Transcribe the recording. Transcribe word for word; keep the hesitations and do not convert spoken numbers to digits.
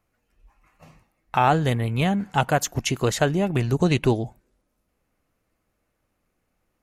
Ahal den heinean akats gutxiko esaldiak bilduko ditugu.